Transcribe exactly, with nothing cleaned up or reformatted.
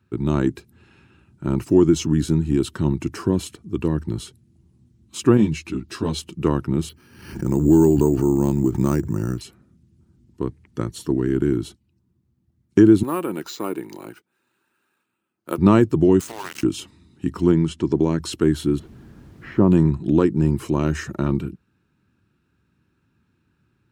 at night, and for this reason he has come to trust the darkness. Strange to trust darkness in a world overrun with nightmares, but that's the way it is. It is not an exciting life. At night the boy forages. He clings to the black spaces, shunning lightning flash and